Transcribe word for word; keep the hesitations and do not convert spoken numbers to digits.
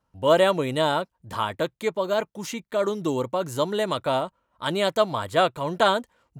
बऱ्या म्हयन्याक धा टक्के पगार कुशीक काडून दवरपाक जमलें म्हाका आनी आतां म्हाज्या अकावंटांत